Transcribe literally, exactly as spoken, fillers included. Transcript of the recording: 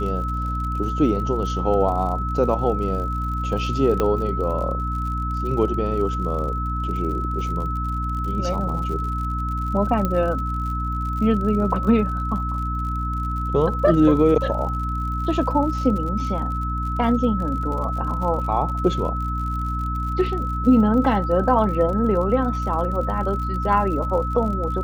面就是最严重的时候啊，再到后面全世界都那个，英国这边有什么就是有什么影响吗？觉得？我感觉日子越过越好。嗯，日子越过越好。就是空气明显干净很多，然后啊，为什么？就是你能感觉到人流量小了以后，大家都居家了以后，动物就